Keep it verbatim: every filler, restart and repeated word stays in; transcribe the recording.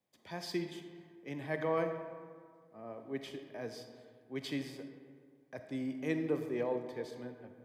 passage in Haggai, uh, which as which is at the end of the Old Testament, a